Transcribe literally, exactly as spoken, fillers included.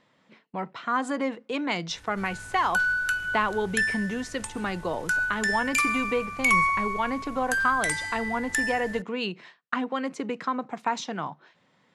more positive image for myself that will be conducive to my goals. I wanted to do big things. I wanted to go to college. I wanted to get a degree. I wanted to become a professional.